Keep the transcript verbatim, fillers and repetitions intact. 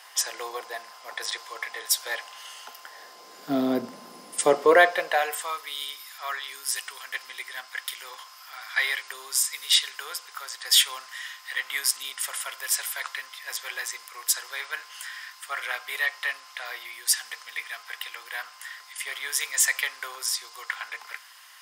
are lower than what is reported elsewhere. Uh, for Poractant alpha, we all use a two hundred milligram per kilo uh, higher dose, initial dose, because it has shown a reduced need for further surfactant as well as improved survival. For uh, Biractant, uh, you use one hundred milligram per kilogram. If you are using a second dose, you go to one hundred per